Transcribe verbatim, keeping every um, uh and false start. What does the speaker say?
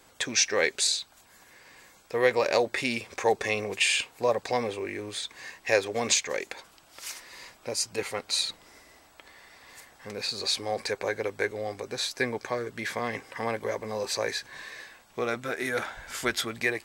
two stripes. The regular L P propane, which a lot of plumbers will use, has one stripe. That's the difference. And this is a small tip. I got a bigger one, but this thing will probably be fine. I'm going to grab another size. But I bet you Fritz would get a